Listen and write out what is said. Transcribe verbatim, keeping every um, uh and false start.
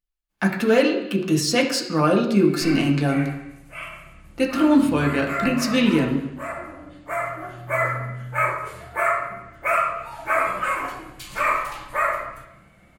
Aktuell gibt es sechs Royal Dukes in England. Der Thronfolger, Prinz William,